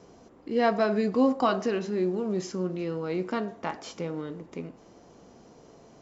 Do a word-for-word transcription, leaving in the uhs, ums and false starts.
Yeah, but we go concert also we won't be so near what you can't touch them or anything